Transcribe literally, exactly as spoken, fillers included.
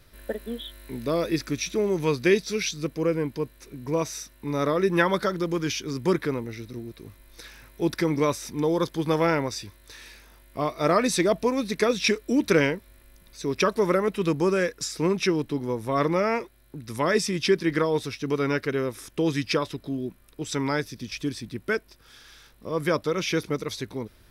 Твърдиш? Да, изключително въздействаш за пореден път глас на Рали. Няма как да бъдеш сбъркана, между другото. От към глас. Много разпознаваема си. А, Рали, сега първо да ти каза, че утре се очаква времето да бъде слънчево тук във Варна. двайсет и четири градуса ще бъде някъде в този час около осемнайсет и четирийсет и пет. Вятъра шест метра в секунда.